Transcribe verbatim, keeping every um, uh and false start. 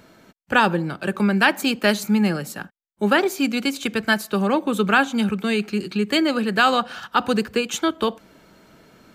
Правильно, рекомендації теж змінилися. У версії дві тисячі п'ятнадцятого року зображення грудної клітини виглядало аподектично, тобто